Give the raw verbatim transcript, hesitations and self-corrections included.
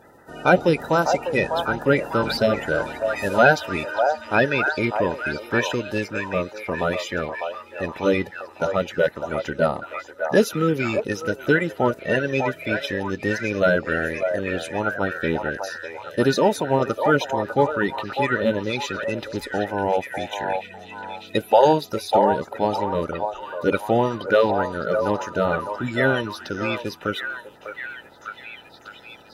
I play classic hits from great film soundtracks, and last week, I made April the official Disney month for my show, and played The Hunchback of Notre Dame. This movie is the thirty-fourth animated feature in the Disney library, and it is one of my favorites. It is also one of the first to incorporate computer animation into its overall feature. It follows the story of Quasimodo, the deformed bell ringer of Notre Dame, who yearns to leave his person.